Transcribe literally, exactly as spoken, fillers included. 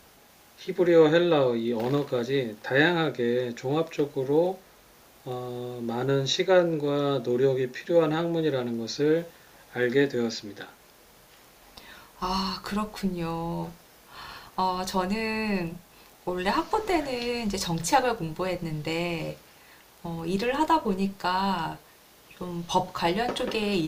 히브리어, 헬라어 이 언어까지 다양하게 종합적으로 어, 많은 시간과 노력이 필요한 학문이라는 것을 알게 되었습니다. 아, 그렇군요. 어, 저는 원래 학부 때는 이제 정치학을 공부했는데, 어, 일을 하다 보니까 좀 법 관련 쪽에